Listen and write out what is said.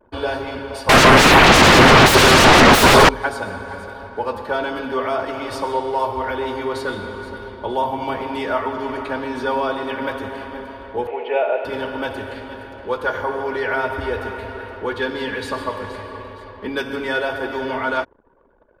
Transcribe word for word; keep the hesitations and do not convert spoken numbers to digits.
حسنة. وقد كان من دعائه صلى الله عليه وسلم: اللهم إني أعوذ بك من زوال نعمتك وفجاءة نقمتك وتحول عافيتك وجميع سخطك. إن الدنيا لا تدوم على